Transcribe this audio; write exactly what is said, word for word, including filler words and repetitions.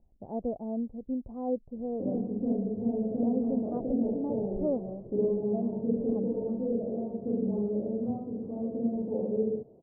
The other end had been tied to her rope. If anything happened, he might pull her, and then she would come to him.